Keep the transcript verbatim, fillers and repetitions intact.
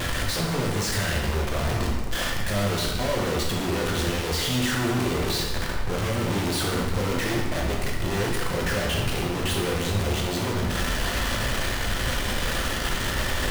Something of this kind will provide. God is always to be represented as he truly is, whatever be the sort of poetry, epic, lyric, or tragic in which the representation is given.